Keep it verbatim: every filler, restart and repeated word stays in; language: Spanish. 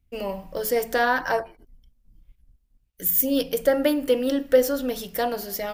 O sea, está, a- sí, está en veinte mil pesos mexicanos, o sea,